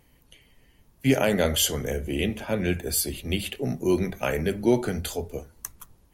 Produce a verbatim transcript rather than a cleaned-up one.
Wie eingangs schon erwähnt, handelt es sich nicht um irgendeine Gurkentruppe.